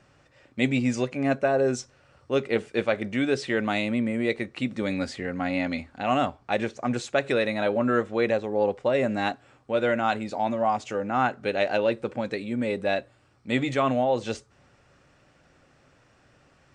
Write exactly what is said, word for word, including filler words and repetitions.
maybe he's looking at that as, look, if if I could do this here in Miami, maybe I could keep doing this here in Miami. I don't know. I just I'm just speculating, and I wonder if Wade has a role to play in that, whether or not he's on the roster or not. But I, I like the point that you made that maybe John Wall is just